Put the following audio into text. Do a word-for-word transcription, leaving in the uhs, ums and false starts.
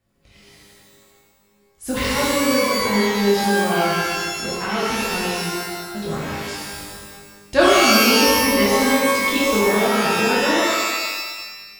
So how do we live with unconditional love without becoming a doormat? Don't we need conditions to keep the world in order?